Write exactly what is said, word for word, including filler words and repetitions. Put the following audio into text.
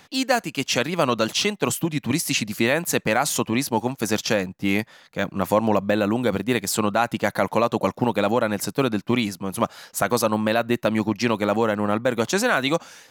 I dati che ci arrivano dal Centro Studi Turistici di Firenze per Assoturismo Confesercenti, che è una formula bella lunga per dire che sono dati che ha calcolato qualcuno che lavora nel settore del turismo, insomma sta cosa non me l'ha detta mio cugino che lavora in un albergo a Cesenatico,